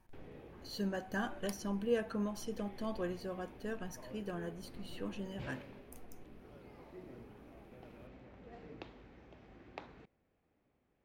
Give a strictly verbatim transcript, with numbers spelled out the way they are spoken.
Ce matin, l'Assemblée a commencé d'entendre les orateurs inscrits dans la discussion générale.